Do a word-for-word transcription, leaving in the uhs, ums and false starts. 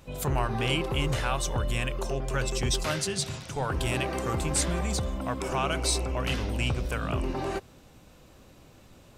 From our made in-house organic cold-pressed juice cleanses to our organic protein smoothies, our products are in a league of their own.